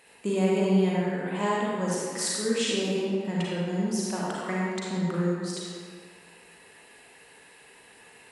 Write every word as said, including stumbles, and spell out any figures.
The agony in her head was excruciating, and her limbs felt cramped and bruised.